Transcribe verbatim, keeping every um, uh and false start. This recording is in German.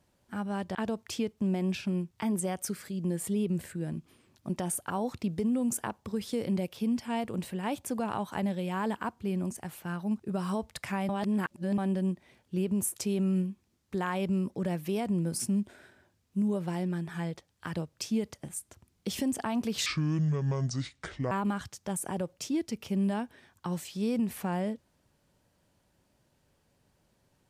aber da adoptierten Menschen ein sehr zufriedenes Leben führen. Und dass auch die Bindungsabbrüche in der Kindheit und vielleicht sogar auch eine reale Ablehnungserfahrung überhaupt keine nachwirkenden Lebensthemen bleiben oder werden müssen, nur weil man halt adoptiert ist. Ich finde es eigentlich schön, wenn man sich klar macht, dass adoptierte Kinder auf jeden Fall